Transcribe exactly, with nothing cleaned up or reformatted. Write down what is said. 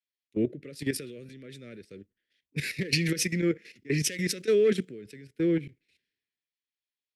Pouco pra seguir essas ordens imaginárias, sabe? A gente vai seguindo e a gente segue isso até hoje, pô, a gente segue isso até hoje.